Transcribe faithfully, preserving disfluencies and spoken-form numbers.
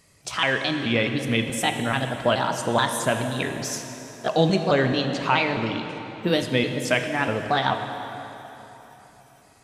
entire N B A who's made the second round of the playoffs the last seven years. The only player in the entire league who has made the second round of the playoff